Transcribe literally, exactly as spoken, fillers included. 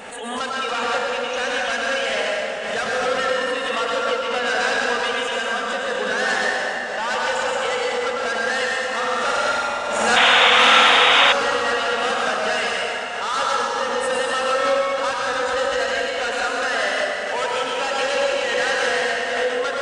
उम्मत की वहदत की निशानी बन गई है। जब उन्होंने दूसरी जमातों के जिम्मेदार को भी इस मंच से बुलाया है ताकि सब एक उम्मत बन जाए, हम सब इस्लाम बन जाए। आज मुसलमानों को हर तरफ से तहरीक का सामना है और इनका एक ही इरादा है